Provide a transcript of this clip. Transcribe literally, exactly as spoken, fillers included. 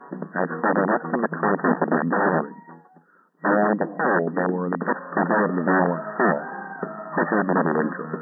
I started up from the contents of my diary. Though on the whole, they were the best preserved of all at all, which had little interest.